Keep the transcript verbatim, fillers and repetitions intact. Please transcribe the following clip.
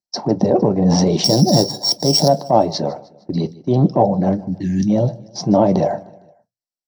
with the organization as special advisor to the team owner Daniel Snyder.